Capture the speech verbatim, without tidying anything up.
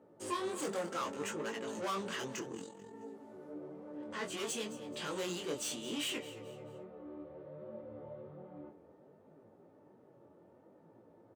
疯子都搞不出来的荒唐主意。他决心成为一个骑士。